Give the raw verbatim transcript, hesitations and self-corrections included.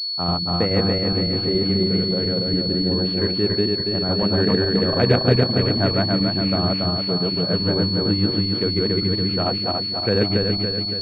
Um, and I wonder, you know, I don't, I don't really have a have a have a shot, but everyone really usually go get a shot, shot, shot.